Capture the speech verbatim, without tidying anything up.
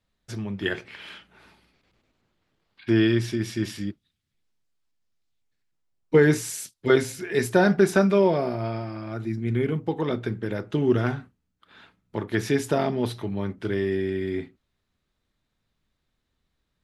mundial. Sí, sí, sí, sí. Pues, pues está empezando a disminuir un poco la temperatura, porque sí estábamos como entre